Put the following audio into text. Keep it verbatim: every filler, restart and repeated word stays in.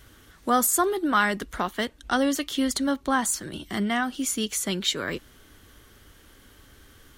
While some admired the prophet, others accused him of blasphemy, and now he seeks sanctuary.